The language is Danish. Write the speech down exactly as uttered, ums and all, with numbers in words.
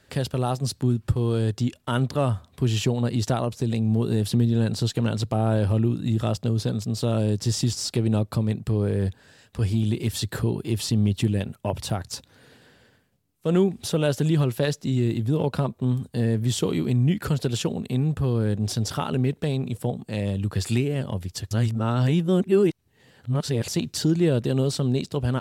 Kasper Larsens bud på øh, de andre positioner i startopstillingen mod øh, F C Midtjylland, så skal man altså bare øh, holde ud i resten af udsendelsen. Så øh, til sidst skal vi nok komme ind på, øh, på hele F C K, F C Midtjylland optakt. For nu, så lad os da lige holde fast i, i Hvidovre-kampen. Uh, vi så jo en ny konstellation inde på uh, den centrale midtbane i form af Lukas Lea og Victor Griezmann. Nu har jeg set tidligere, det er noget, som Næstrup han har